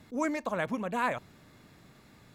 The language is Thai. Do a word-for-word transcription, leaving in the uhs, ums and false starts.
อุ้ยไม่ตอแหลพูดมาได้เหรอ